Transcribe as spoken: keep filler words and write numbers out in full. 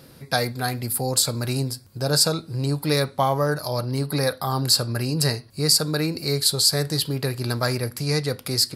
Type ninety four submarines दरअसल nuclear powered और nuclear armed submarines हैं। ये सबमरीन एक सौ सैंतीस मीटर की लंबाई रखती है, जबकि इसकी